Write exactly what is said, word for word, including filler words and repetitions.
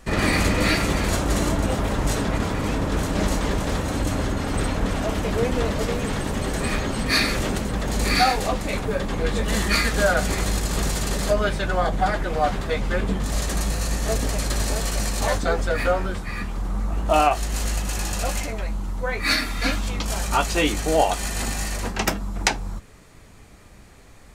wait a minute, what do you... Oh, okay, good, good. You, you could uh, pull this into our parking lot to take pictures. Okay, okay. At Sunset Builders. Uh, okay, wait. Great. Thank you. I'll tell you what.